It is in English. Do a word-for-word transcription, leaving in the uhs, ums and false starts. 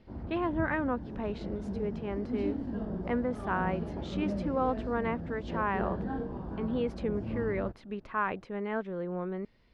She has her own occupations to attend to, and besides, she is too old to run after a child, and he is too mercurial to be tied to an elderly woman.